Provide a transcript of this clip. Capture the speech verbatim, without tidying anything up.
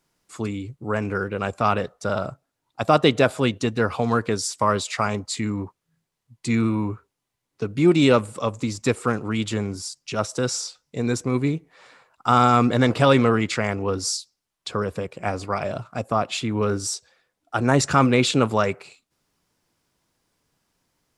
beautifully rendered, and I thought it. Uh, I thought they definitely did their homework as far as trying to do the beauty of of these different regions justice in this movie. Um, and then Kelly Marie Tran was terrific as Raya. I thought she was a nice combination of like